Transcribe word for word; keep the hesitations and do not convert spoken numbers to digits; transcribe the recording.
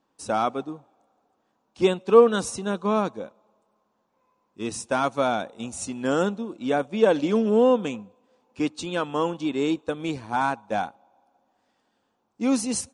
sábado, que entrou na sinagoga. Estava ensinando e havia ali um homem que tinha a mão direita mirrada. E os